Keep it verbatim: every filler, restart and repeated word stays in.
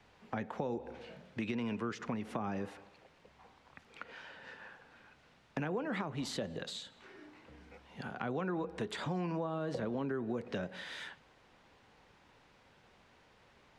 I quote, beginning in verse twenty-five, and I wonder how he said this. I wonder what the tone was. I wonder what the...